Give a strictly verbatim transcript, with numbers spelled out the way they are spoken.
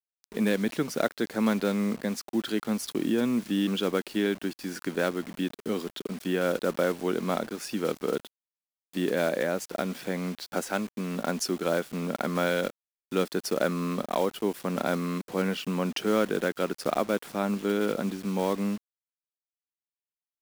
In der Ermittlungsakte kann man dann ganz gut rekonstruieren, wie Jabakil durch dieses Gewerbegebiet irrt und wie er dabei wohl immer aggressiver wird. Wie er erst anfängt, Passanten anzugreifen. Einmal läuft er zu einem Auto von einem polnischen Monteur, der da gerade zur Arbeit fahren will an diesem Morgen.